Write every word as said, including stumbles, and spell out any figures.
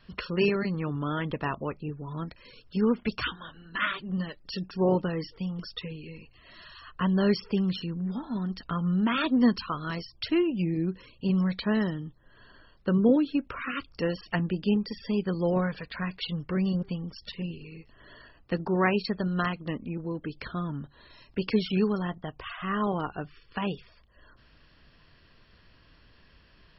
clear in your mind about what you want, you have become a magnet to draw those things to you. And those things you want are magnetized to you in return. The more you practice and begin to see the law of attraction bringing things to you, the greater the magnet you will become, because you will have the power of faith.